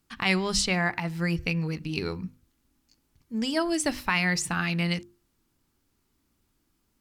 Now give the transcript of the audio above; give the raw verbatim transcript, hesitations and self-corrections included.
I will share everything with you. Leo is a fire sign, and it